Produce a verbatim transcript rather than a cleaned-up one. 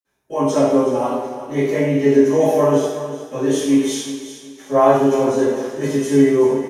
Once I've done that, they kindly did the draw for us for this week's prize, which was the fifty-two euro